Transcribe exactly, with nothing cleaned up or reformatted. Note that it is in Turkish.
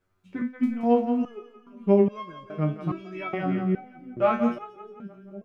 Tüm ne olduğunu sorgulamıyorum. Daha çok